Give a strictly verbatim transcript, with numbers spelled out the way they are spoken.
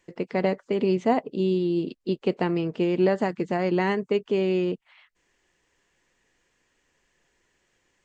te caracteriza y, y que también que la saques adelante, que